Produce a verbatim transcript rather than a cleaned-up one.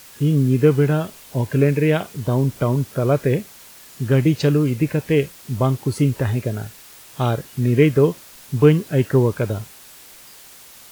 ᱤᱧ ᱧᱤᱫᱟᱹ ᱵᱮᱲᱟ ᱚᱠᱞᱮᱱᱰ ᱨᱮᱭᱟᱜ ᱰᱟᱣᱩᱱᱴᱟᱣᱩᱱ ᱛᱟᱞᱟᱛᱮ ᱜᱟᱹᱰᱤ ᱪᱟᱹᱞᱩ ᱤᱫᱤ ᱠᱟᱛᱮ ᱵᱟᱝ ᱠᱩᱥᱤᱧ ᱛᱟᱦᱮᱸ ᱠᱟᱱᱟ ᱟᱨ ᱱᱤᱨᱟᱹᱭ ᱫᱚ ᱵᱟᱹᱧ ᱟᱹᱭᱠᱟᱹᱣ ᱟᱠᱟᱫᱟ ᱾